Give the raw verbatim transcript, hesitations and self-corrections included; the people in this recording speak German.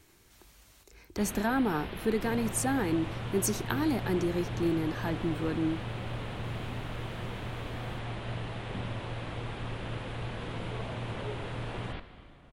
Das Drama würde gar nicht sein, wenn sich alle an die Richtlinien halten würden.